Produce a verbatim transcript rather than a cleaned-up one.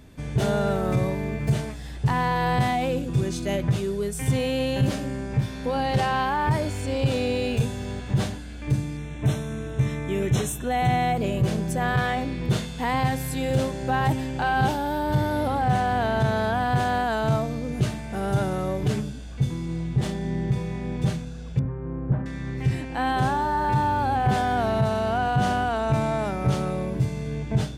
Oh, I wish that you would see what I see. You're just letting time pass you by. Oh, oh, oh, oh.